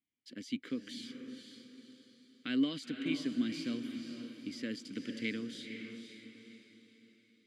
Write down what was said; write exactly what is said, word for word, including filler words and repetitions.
as he cooks. I lost a piece of myself, he says to the potatoes.